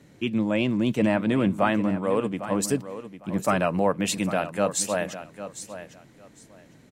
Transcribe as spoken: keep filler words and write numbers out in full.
Eden Lane, Lincoln Avenue, and Vineland Road will be posted. You can find out more at michigan dot gov slash